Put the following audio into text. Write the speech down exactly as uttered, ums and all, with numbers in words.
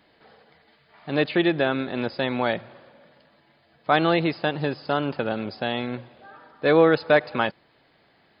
And they treated them in the same way. Finally, he sent his son to them, saying, "They will respect my